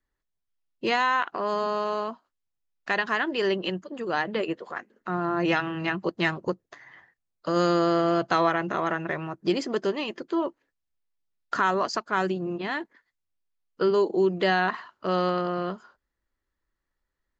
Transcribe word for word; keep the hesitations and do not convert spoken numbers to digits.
Ya, eee, kadang-kadang di LinkedIn pun juga ada gitu kan, eee, yang nyangkut-nyangkut, eee, tawaran-tawaran remote. Jadi sebetulnya itu tuh kalau sekalinya lu udah, eee